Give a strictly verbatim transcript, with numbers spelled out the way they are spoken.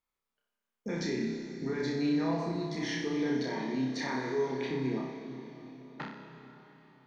Ydyn, rydyn ni'n ofni disgwyl yn denu tan ar ôl cinio.